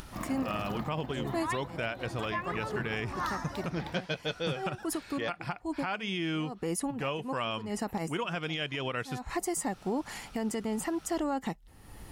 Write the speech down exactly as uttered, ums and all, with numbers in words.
Uh, we probably broke that S L A yesterday. how, how do you go from we don't have any idea what our system 화재 사고 현재는 삼 차로와 같